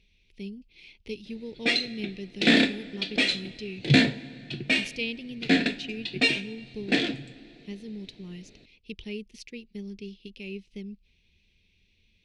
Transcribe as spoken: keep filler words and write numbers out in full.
thing that you will all remember those who love it as I do. And standing in the attitude which Donald Ball has immortalized, he played the street melody he gave them